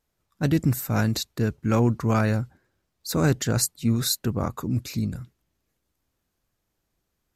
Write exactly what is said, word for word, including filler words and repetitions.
I didn't find the blow dryer, so I just used the vacuum cleaner.